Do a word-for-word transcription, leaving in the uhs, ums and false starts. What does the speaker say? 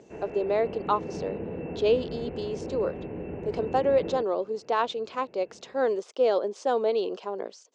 of the American officer, J E B Stuart, the Confederate general whose dashing tactics turned the scale in so many encounters.